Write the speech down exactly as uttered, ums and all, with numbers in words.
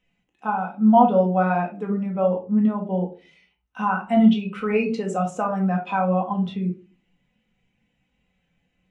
uh, model where the renewable renewable uh, energy creators are selling their power onto